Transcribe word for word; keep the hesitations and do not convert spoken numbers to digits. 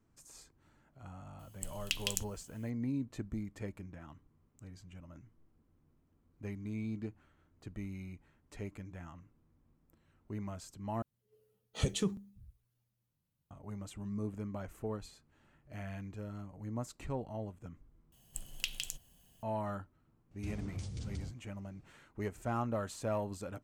Uh, they are globalists, and they need to be taken down, ladies and gentlemen. They need to be taken down. We must march. uh, we must remove them by force, and uh, we must kill all of them. Are the enemy, ladies and gentlemen. We have found ourselves at a